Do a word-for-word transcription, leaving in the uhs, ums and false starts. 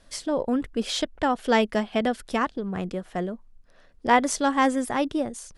Ladislaw won't be shipped off like a head of cattle, my dear fellow. Ladislaw has his ideas.